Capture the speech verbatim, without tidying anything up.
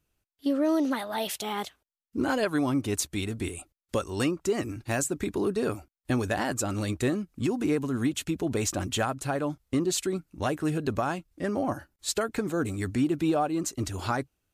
You ruined my life, Dad. Not everyone gets B two B, but LinkedIn has the people who do. And with ads on LinkedIn, you'll be able to reach people based on job title, industry, likelihood to buy, and more. Start converting your B two B audience into high